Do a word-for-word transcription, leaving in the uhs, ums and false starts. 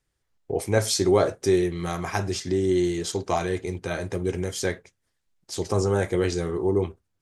وفي نفس الوقت ما ما حدش ليه سلطة عليك، انت انت مدير نفسك، سلطان زمانك يا باشا زي ما بيقولوا.